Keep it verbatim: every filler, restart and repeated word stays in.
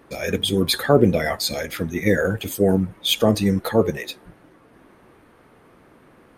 It absorbs carbon dioxide from the air to form strontium carbonate.